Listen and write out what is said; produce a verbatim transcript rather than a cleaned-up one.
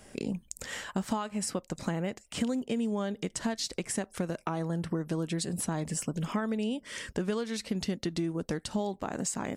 A fog has swept the planet, killing anyone it touched except for the island where villagers and scientists live in harmony. The villagers content to do what they're told by the scientists.